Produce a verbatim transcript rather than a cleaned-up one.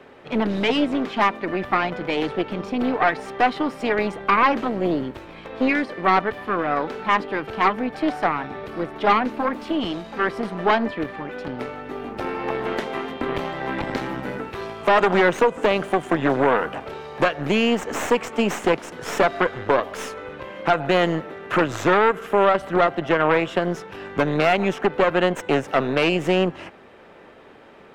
An amazing chapter we find today as we continue our special series, I Believe. Here's Robert Furrow, pastor of Calvary Tucson, with John fourteen, verses one through fourteen. Father, we are so thankful for your word, that these sixty-six separate books have been preserved for us throughout the generations. The manuscript evidence is amazing.